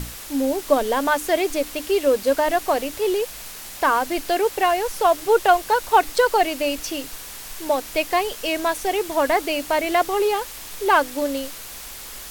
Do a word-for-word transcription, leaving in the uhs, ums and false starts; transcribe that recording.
ମୁଁ ଗଲା ମାସରେ ଯେତିକି ରୋଜଗାର କରିଥିଲି ତା ଭିତରୁ ପ୍ରାୟ ସବୁ ଟଙ୍କା ଖର୍ଚ୍ଚ କରିଦେଇଛି। ମତେ କାଇଁ ଏ ମାସରେ ଭଡ଼ା ଦେଇପାରିଲା ଭଳିଆ ଲାଗୁନି।